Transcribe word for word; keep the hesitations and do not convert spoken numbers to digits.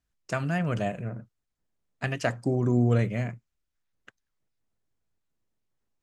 จำได้หมดแหละอาณาจักรกูรูอะไรอย่างเงี้ย